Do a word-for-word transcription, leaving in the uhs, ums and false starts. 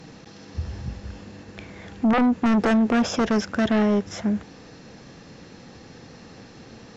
Бунт на Донбассе разгорается.